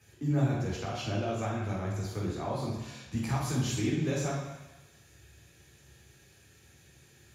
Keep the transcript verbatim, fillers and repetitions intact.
innerhalb der Stadt schneller sein, da reicht das völlig aus. Und die Kapseln schweben deshalb